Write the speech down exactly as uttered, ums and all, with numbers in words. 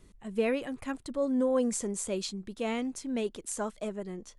A very uncomfortable gnawing sensation began to make itself evident.